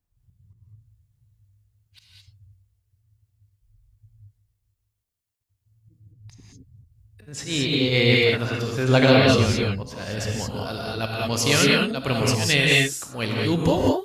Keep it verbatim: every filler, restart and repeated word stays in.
Sí, eh, para nosotros es la graduación, o sea, es como la la la promoción la promoción es como el grupo